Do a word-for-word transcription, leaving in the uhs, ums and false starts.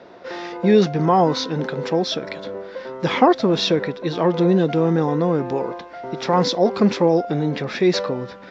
U S B mouse and control circuit. The heart of the circuit is Arduino Duo Melanoe board. It runs all control and interface code